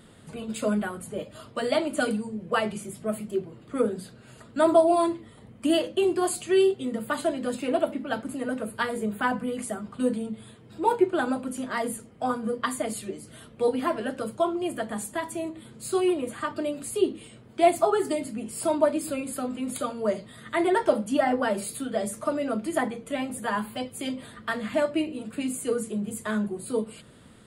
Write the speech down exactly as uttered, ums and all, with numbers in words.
being churned out there. But let me tell you why this is profitable. Pros. Number one, the industry, in the fashion industry, a lot of people are putting a lot of eyes in fabrics and clothing. More people are not putting eyes on the accessories, but we have a lot of companies that are starting. Sewing is happening. See, there's always going to be somebody sewing something somewhere, and a lot of D I Ys too that is coming up. These are the trends that are affecting and helping increase sales in this angle. So